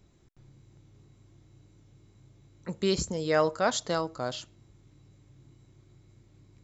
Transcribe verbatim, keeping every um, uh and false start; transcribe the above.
песня я алкаш ты алкаш